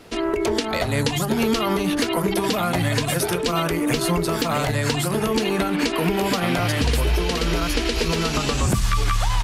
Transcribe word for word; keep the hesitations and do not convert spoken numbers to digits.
A ella le gusta mi mami con tu body. Este party es un safari. Todos miran cómo bailas, por tu andas, no, no, no, no.